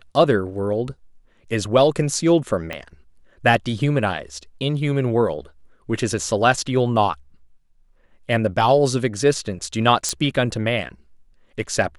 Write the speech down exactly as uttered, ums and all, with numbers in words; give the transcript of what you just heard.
other world is well concealed from man, that dehumanized, inhuman world, which is a celestial naught. And the bowels of existence do not speak unto man, except